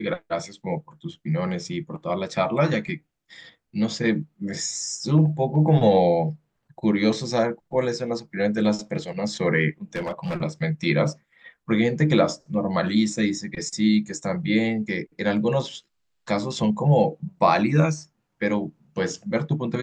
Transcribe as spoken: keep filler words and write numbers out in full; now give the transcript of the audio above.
Gracias como por tus opiniones y por toda la charla, ya que, no sé, es un poco como curioso saber cuáles son las opiniones de las personas sobre un tema como las mentiras, porque hay gente que las normaliza y dice que sí, que están bien, que en algunos casos son como válidas, pero pues ver tu punto de